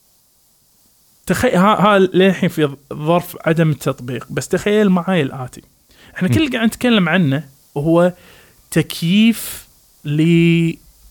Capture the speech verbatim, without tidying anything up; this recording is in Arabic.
تخيل ها للحين في ظرف عدم التطبيق، بس تخيل معاي الآتي. احنا كل قاعد نتكلم عنه وهو تكييف ل